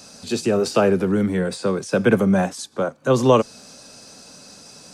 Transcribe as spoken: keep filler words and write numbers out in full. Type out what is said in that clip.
just the other side of the room here, so it's a bit of a mess, but there was a lot of